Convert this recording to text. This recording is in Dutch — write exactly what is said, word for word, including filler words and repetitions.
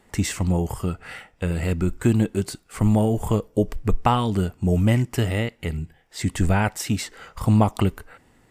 vermogen uh, hebben, kunnen het vermogen op bepaalde momenten hè, en situaties gemakkelijk